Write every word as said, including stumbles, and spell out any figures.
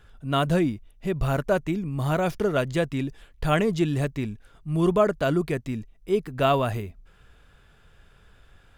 नाधई हे भारतातील महाराष्ट्र राज्यातील ठाणे जिल्ह्यातील मुरबाड तालुक्यातील एक गाव आहे.